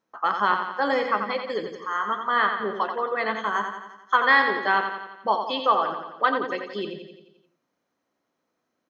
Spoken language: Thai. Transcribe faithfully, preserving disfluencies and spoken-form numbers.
อะค่ะ ก็เลยทำให้ตื่นช้ามาก ๆ หนูขอโทษด้วยนะคะ คราวหน้าหนูจะบอกพี่ก่อนว่าหนูจะกิน